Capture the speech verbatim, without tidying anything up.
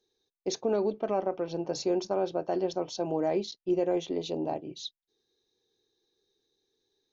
És conegut per les representacions de les batalles dels samurais i d'herois llegendaris.